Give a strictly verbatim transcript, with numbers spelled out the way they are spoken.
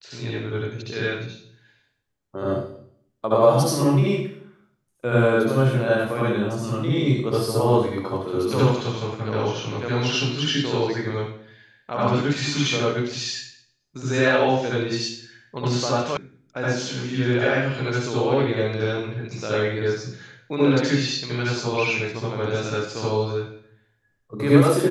trainieren würde, richtig ehrlich. Ja. Aber hast du noch nie, äh, zum Beispiel mit deiner Freundin, hast du noch nie was zu Hause gekocht oder so? Doch, doch, doch, haben wir auch schon. Wir haben auch schon Sushi zu Hause gemacht. Aber wirklich Sushi war wirklich sehr auffällig. Und es war toll, als wir einfach in ein Restaurant gegangen wären und hätten es da gegessen. Und natürlich im Restaurant schmeckt es nochmal besser als zu Hause. Okay, was,